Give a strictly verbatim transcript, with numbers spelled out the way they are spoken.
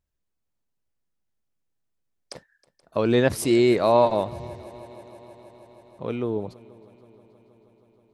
اقول لنفسي ايه؟ اه اقول له